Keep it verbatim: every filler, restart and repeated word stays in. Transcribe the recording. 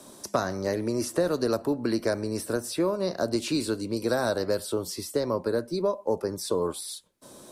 In Spagna il Ministero della Pubblica Amministrazione ha deciso di migrare verso un sistema operativo open source.